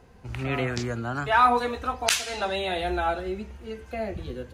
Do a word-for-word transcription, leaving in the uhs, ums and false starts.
ਨੇੜੇ ਹੋਈ ਜਾਂਦਾ ਨਾ। ਕਿਆ ਹੋ ਗਿਆ ਮਿੱਤਰੋ, ਕੁੱਕ ਦੇ ਨਵੇਂ ਆਏ ਆ ਨਾਲ, ਇਹ ਵੀ ਇਹ ਘੈਂਟ ਹੀ ਆ।